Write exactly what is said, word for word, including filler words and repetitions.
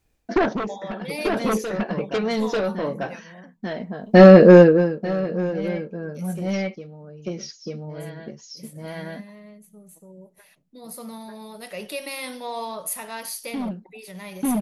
そうですか。もうね、イケメン情報イケメンが情そうなん報が。ですよね。はいはい。うんうんうんうんうんうんね、うんうん。まあ景ね、色もいい景ですし色もいいでね。すですしね。ね。そうそう。もうその、なんかイケメンを探してのうん。旅じゃないです